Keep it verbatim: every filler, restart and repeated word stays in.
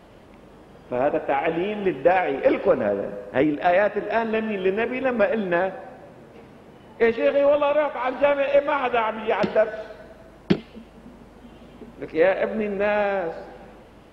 فهذا تعليم للداعي إلكن. هذا هي الآيات الآن لمين؟ للنبي. لما قلنا يا شيخي والله رحت على الجامع إيه ما حدا عم يجي على الدرس، لك يا ابن الناس